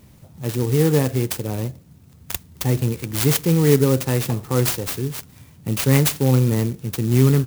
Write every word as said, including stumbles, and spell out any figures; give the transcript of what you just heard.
As you'll hear about here today, taking existing rehabilitation processes and transforming them into new and